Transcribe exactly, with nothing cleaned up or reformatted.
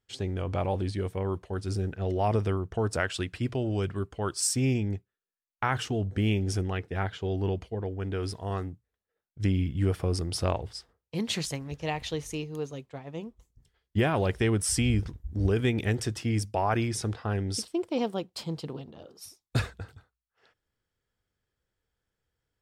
thing though about all these U F O reports is in a lot of the reports, actually, people would report seeing actual beings in like the actual little portal windows on the U F Os themselves. Interesting. They could actually see who was like driving. Yeah, like they would see living entities, bodies sometimes. I think they have like tinted windows.